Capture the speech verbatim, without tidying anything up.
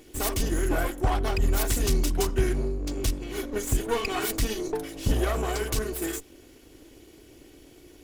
Some feel like water in a sink, but then me see one man think she a my princess.